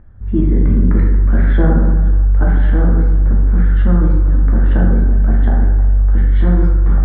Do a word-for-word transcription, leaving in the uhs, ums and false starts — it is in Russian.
Тизонька, пожалуйста, пожалуйста, пожалуйста, пожалуйста, пожалуйста, пожалуйста.